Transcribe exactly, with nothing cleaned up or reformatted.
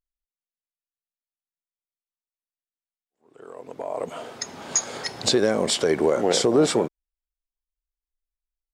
There on the bottom. See, that one stayed wet. wet. So this one.